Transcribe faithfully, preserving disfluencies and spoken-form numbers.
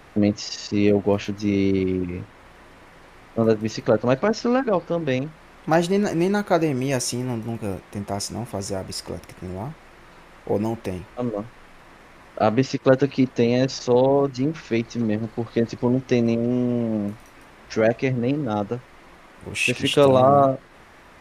Realmente se eu gosto de andar de bicicleta, mas parece legal também. Mas nem na, nem na academia assim, não, nunca tentasse não fazer a bicicleta que tem lá? Ou não tem? Ah, não. A bicicleta que tem é só de enfeite mesmo, porque tipo não tem nenhum tracker nem nada. Oxe, Você que fica estranho, né? lá,